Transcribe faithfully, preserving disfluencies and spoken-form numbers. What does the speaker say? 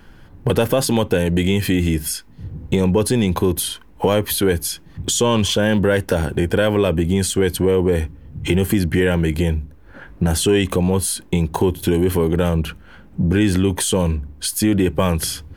But after small time, e begin feel heat. He unbutton him coat, wipe sweat. Sun shine brighter. The traveler begin sweat well well. He no fit bear am again. Na so he comot him coat to the way for ground. Breeze look sun, still dey pant.